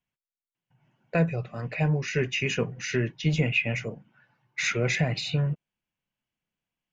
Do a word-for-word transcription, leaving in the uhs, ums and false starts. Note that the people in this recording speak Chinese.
代表团开幕式旗手是击剑选手佘善欣。